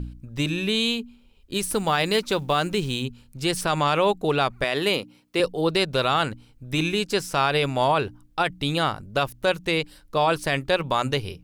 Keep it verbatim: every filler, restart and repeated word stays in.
दिल्ली इस मायने च बंद ही जे समारोह् कोला पैह्‌लें ते ओह्‌दे दुरान दिल्ली च सारे मॉल, हट्टियां, दफ्तर ते कॉल सेंटर बंद हे।